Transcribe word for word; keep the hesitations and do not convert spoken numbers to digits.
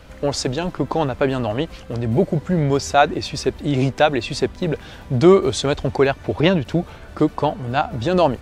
On le sait bien que quand on n'a pas bien dormi, on est beaucoup plus maussade et irritable et susceptible de se mettre en colère pour rien du tout que quand on a bien dormi.